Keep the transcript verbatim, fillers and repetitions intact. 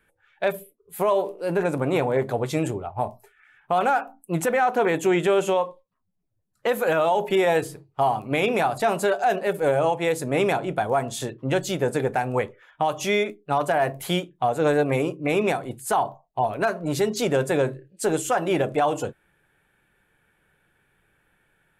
，F flow 那个怎么念我也搞不清楚了哈。好，那你这边要特别注意，就是说 F L O P S 啊，每秒像这按 F L O P S 每秒一百万次，你就记得这个单位。好 ，G 然后再来 T 啊，这个是每每秒一兆。哦，那你先记得这个这个算力的标准。